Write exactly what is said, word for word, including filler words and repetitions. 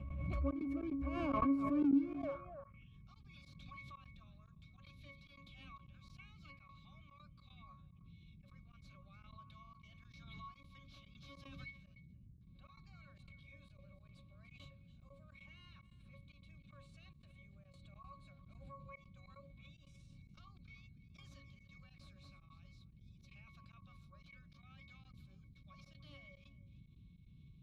twenty-three pounds for a year. Hobie's twenty-five dollar twenty fifteen calendar sounds like a Hallmark card. Every once in a while, a dog enters your life and changes everything. Dog owners could use a little inspiration. Over half, fifty-two percent of U S dogs are overweight or obese. Hobie isn't into exercise. He eats half a cup of regular dry dog food twice a day.